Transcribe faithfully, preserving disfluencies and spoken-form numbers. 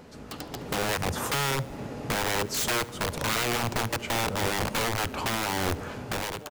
whether it's full, whether it's soaked, so it's already on temperature, and then over time,